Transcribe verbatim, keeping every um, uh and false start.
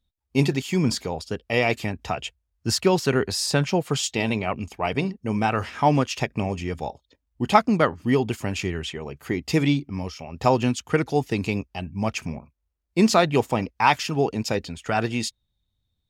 into the human skills that A I can't touch, the skills that are essential for standing out and thriving, no matter how much technology evolves. We're talking about real differentiators here, like creativity, emotional intelligence, critical thinking, and much more. Inside, you'll find actionable insights and strategies,